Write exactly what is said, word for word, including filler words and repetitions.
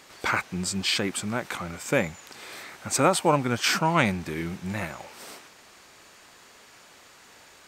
patterns and shapes and that kind of thing. And so that's what I'm going to try and do now.